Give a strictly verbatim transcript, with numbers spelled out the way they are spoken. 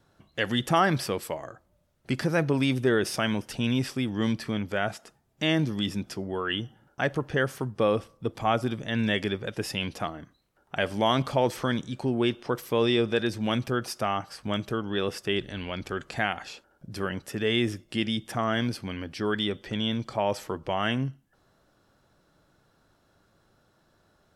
every time so far, because I believe there is simultaneously room to invest and reason to worry. I prepare for both the positive and negative at the same time. I have long called for an equal weight portfolio that is one-third stocks, one-third real estate, and one-third cash. During today's giddy times when majority opinion calls for buying,